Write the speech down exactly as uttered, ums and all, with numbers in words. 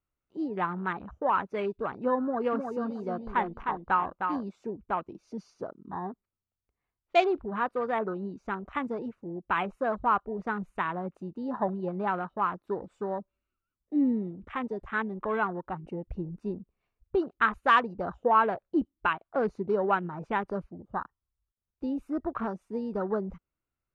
一郎买画这一段幽默又犀利的探讨到艺术到底是什么。菲利普他坐在轮椅上，看着一幅白色画布上撒了几滴红颜料的画作，说：嗯，看着它能够让我感觉平静，并阿萨里的花了一百二十六万买下这幅画。迪斯不可思议的问他：